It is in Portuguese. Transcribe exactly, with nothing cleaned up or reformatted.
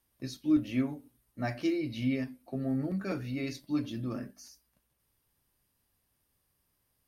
Explodiu, naquele dia, como nunca havia explodido antes.